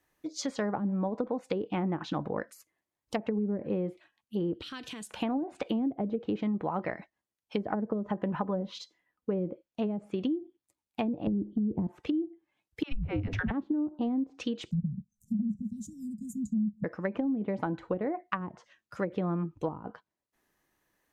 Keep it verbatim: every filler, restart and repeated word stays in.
to serve on multiple state and national boards. Doctor Weber is a podcast panelist and education blogger. His articles have been published with A S C D, N A E S P, P D K International, and Teach. For curriculum leaders on Twitter at Curriculum Blog.